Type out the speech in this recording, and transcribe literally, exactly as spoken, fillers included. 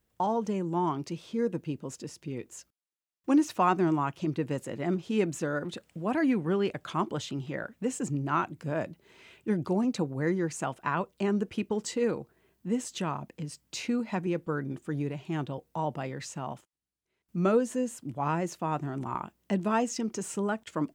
all day long to hear the people's disputes. When his father-in-law came to visit him, he observed, "What are you really accomplishing here? This is not good. You're going to wear yourself out and the people too. This job is too heavy a burden for you to handle all by yourself." Moses' wise father-in-law advised him to select from